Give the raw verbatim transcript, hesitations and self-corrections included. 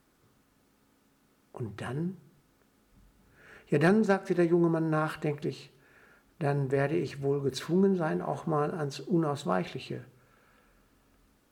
Und dann? Ja, dann, sagte der junge Mann nachdenklich, dann werde ich wohl gezwungen sein, auch mal ans Unausweichliche.